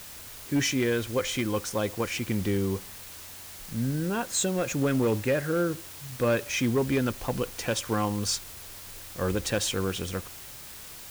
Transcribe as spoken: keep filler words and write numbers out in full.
who she is, what she looks like, what she can do. Not so much when we'll get her, but she will be in the public test realms, or the test servers as they're